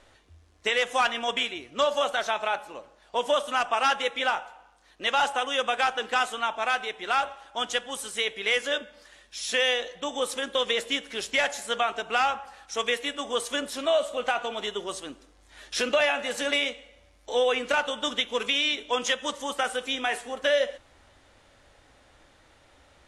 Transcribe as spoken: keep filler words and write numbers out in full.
telefoane mobile. Nu a fost așa, fraților. A fost un aparat de epilat. Nevasta lui a băgat în casă un aparat de epilat, a început să se epileze și Duhul Sfânt a vestit că știa ce se va întâmpla și a vestit Duhul Sfânt și nu a ascultat omul de Duhul Sfânt. Și în doi ani de zile a intrat un duc de curvii, a început fusta să fie mai scurtă.